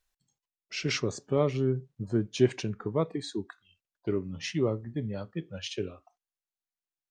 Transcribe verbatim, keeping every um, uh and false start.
Przyszła z plaży w dziewczynkowatej sukni, którą nosiła, gdy miała piętnaście lat.